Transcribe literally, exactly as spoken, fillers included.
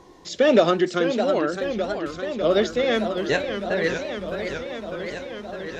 Spend a hundred times more. Spend a hundred times more. Oh, there's Dan. Oh, there's Dan. There he is.